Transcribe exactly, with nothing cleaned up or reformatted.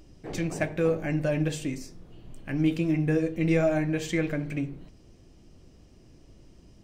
manufacturing sector and the industries, and making India an industrial country.